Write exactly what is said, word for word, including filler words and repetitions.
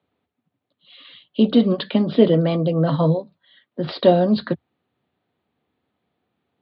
He didn't consider mending the hole. The stones could